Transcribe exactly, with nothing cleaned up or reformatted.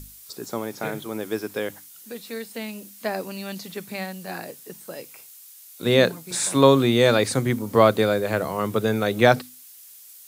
so many times yeah. when they visit there. But you were saying that when you went to Japan, that it's like yeah, slowly, yeah. Like some people broad daylight they had an arm, but then like you have to